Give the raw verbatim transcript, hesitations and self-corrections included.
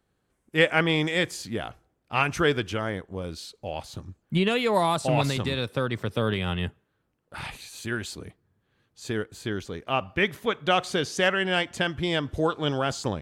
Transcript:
It, I mean, it's, yeah. Andre the Giant was awesome. You know you were awesome, awesome. when they did a thirty for thirty on you. Seriously. Ser- seriously. Uh, Bigfoot Duck says Saturday night, ten p.m., Portland Wrestling.